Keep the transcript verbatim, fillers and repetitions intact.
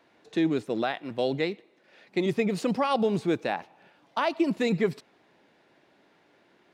to was the Latin Vulgate. Can you think of some problems with that? I can think of